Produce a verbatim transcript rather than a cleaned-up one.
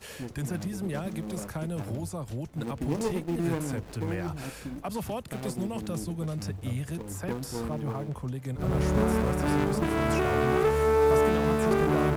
Denn seit diesem Jahr gibt es keine rosaroten Apothekenrezepte mehr. Ab sofort gibt es nur noch das sogenannte E-Rezept. Radio Hagen-Kollegin Anna Schmitz lässt sich ein bisschen für uns schauen. Was genau hat sich denn da